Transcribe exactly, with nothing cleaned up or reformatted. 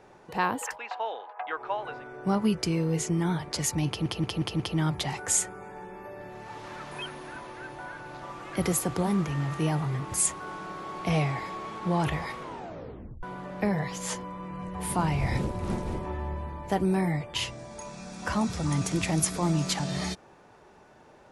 Past. Please hold. Your call is... What we do is not just making kin kin kin kin objects. It is the blending of the elements. Air, water, earth, fire, that merge, complement and transform each other.